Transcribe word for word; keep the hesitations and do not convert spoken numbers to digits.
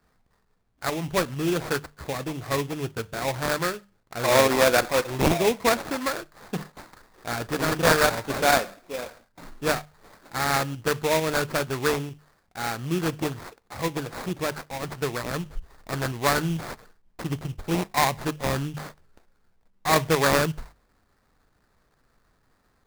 At one point, Muta starts clubbing Hogan with the bell hammer. I oh, know, yeah, that part. Legal question mark? uh, did not know that. Decide. Yeah. Yeah. Um, they're brawling outside the ring. Uh, Muta gives Hogan a suplex onto the ramp and then runs to the complete opposite end of the ramp.